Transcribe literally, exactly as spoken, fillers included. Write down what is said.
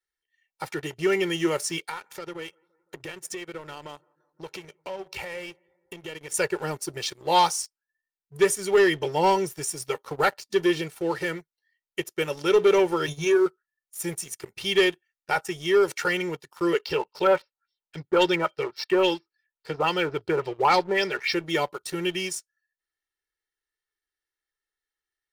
After debuting in the U F C at featherweight against David Onama, looking okay and getting a second round submission loss, this is where he belongs. This is the correct division for him. It's been a little bit over a year since he's competed. That's a year of training with the crew at Kill Cliff and building up those skills. Kazama is a bit of a wild man. There should be opportunities.